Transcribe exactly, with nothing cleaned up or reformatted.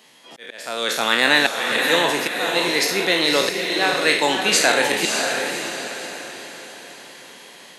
He estado esta mañana en la recepción oficial de Meryl Streep en el Hotel de la Reconquista, recepción